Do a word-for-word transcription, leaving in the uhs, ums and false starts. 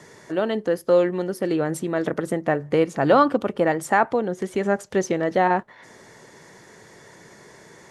salón, entonces todo el mundo se le iba encima al representante del salón, que porque era el sapo, no sé si esa expresión allá